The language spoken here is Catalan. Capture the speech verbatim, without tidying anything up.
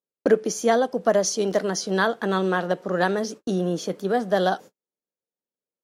Propiciar la cooperació internacional en el marc de programes i iniciatives de la